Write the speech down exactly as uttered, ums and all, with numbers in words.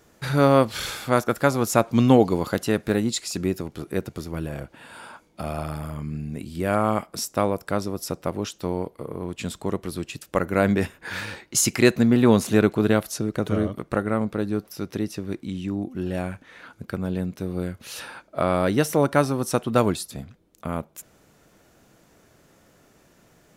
Э, Отказываться от многого, хотя я периодически себе этого, это позволяю. Ам, Я стал отказываться от того, что э, очень скоро прозвучит в программе «Секрет на миллион» с Лерой Кудрявцевой, которая Так. программа пройдет третьего июля на канале эн тэ вэ. А, Я стал отказываться от удовольствия, от